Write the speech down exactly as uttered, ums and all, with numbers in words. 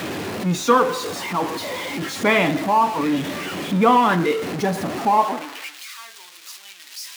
These services helped expand property beyond just a property.